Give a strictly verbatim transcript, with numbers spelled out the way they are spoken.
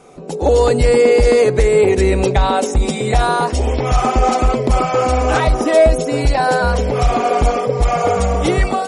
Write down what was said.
Onye berim gasia Nigeria